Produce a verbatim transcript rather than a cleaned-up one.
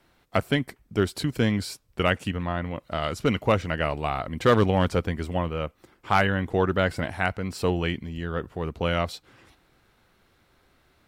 I think there's two things that I keep in mind. Uh, it's been a question I got a lot. I mean, Trevor Lawrence, I think, is one of the higher-end quarterbacks, and it happened so late in the year right before the playoffs.